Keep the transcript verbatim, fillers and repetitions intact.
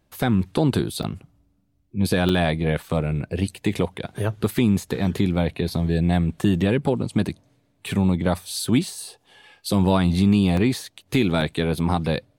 femton tusen, nu säger jag lägre för en riktig klocka, ja. Då finns det en tillverkare som vi har nämnt tidigare i podden som heter Chronograph Suisse, som var en generisk tillverkare som hade